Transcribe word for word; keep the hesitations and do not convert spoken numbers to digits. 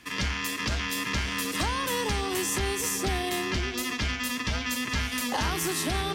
Thought it always stays the same. I'm still trying